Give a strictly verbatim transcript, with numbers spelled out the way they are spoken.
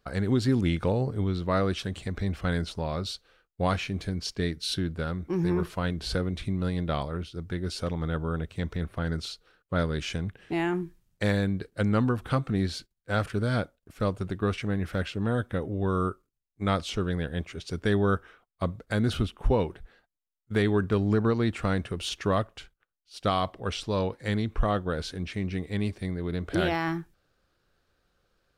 and it was illegal. It was a violation of campaign finance laws. Washington State sued them. Mm-hmm. They were fined seventeen million dollars, the biggest settlement ever in a campaign finance violation. Yeah. And a number of companies after that felt that the Grocery Manufacturers of America were not serving their interests, that they were, uh, and this was, quote, they were deliberately trying to obstruct, stop, or slow any progress in changing anything that would impact. Yeah.